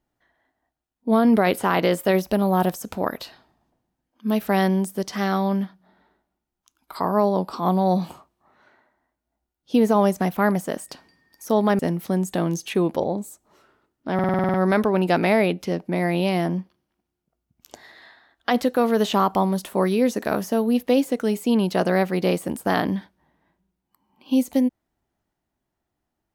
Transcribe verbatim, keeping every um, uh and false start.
One bright side is there's been a lot of support. My friends, the town, Carl O'Connell. He was always my pharmacist. Sold my in Flintstones chewables. I remember when he got married to Mary Ann. I took over the shop almost four years ago, so we've basically seen each other every day since then. He's been